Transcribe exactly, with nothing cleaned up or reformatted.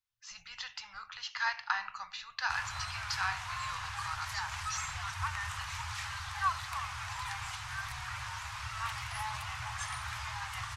Sie bietet die Möglichkeit, einen Computer als digitalen Videorekorder zu nutzen.